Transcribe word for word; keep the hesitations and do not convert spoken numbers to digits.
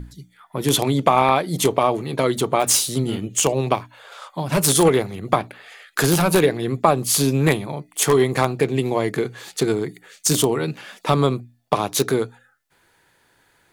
哦，就从一八一九八五年到一九八七年中吧，哦，他只做两年半，可是他这两年半之内哦，邱元康跟另外一个这个制作人，他们把这个